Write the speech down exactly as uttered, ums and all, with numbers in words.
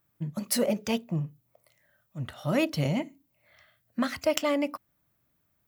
und zu entdecken. Und heute macht der kleine